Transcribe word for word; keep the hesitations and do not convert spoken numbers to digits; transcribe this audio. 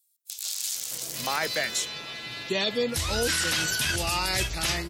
My bench. Devin Olson's fly tying